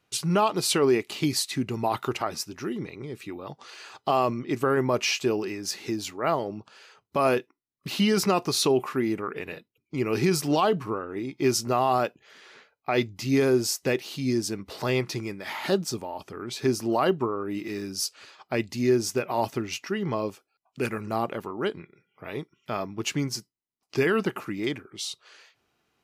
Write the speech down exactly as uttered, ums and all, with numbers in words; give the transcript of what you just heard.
It's not necessarily a case to democratize the dreaming, if you will. Um, it very much still is his realm, but he is not the sole creator in it. You know, his library is not ideas that he is implanting in the heads of authors. His library is ideas that authors dream of that are not ever written, right? Um, which means they're the creators.